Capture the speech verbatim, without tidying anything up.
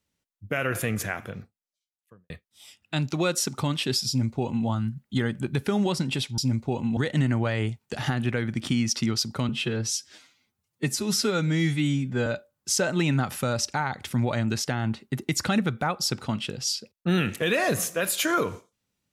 better things happen for me. And the word subconscious is an important one. You know, the, the film wasn't just an important one, written in a way that handed over the keys to your subconscious. It's also a movie that, certainly in that first act, from what I understand, it, it's kind of about subconscious. Mm, it is. That's true.